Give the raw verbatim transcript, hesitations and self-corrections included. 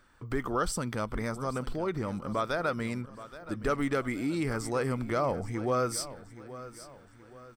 a big wrestling company has not employed him, and by that I mean the W W E has let him go. He was